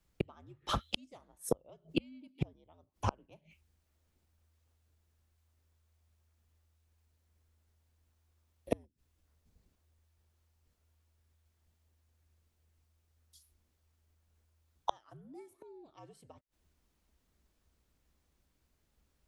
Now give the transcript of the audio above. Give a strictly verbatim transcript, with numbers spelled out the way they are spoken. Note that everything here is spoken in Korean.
많이 바뀌지 않았어요? 일, 이 편이랑 다르게? 네. 아, 안내상 아저씨 맞